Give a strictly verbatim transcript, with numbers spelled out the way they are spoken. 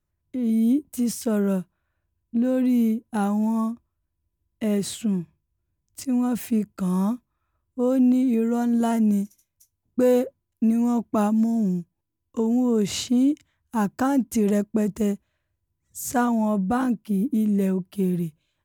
yìí ti sọ̀rọ̀ lórí àwọn ẹ̀sùn tí wọ́n fi kàn án. Ó ní irọ́ ńlá ni pé ni wọ́n pa mọ́ òun. Òun ò ṣí àkáǹtì rẹpẹtẹ sáwọn báǹkì ilẹ̀ òkèèrè